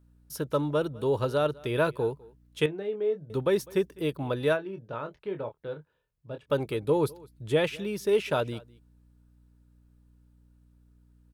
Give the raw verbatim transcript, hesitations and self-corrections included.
सितंबर दो हजार तेरह को चेन्नई में दुबई स्थित एक मलयाली दाँत के डॉक्टर, बचपन के दोस्त जैशली से शादी